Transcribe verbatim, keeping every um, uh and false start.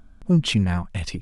Won't you now, Etty?